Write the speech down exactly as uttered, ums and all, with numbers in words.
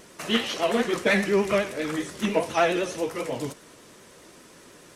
Ich habe to thank you and his team of tireless workers for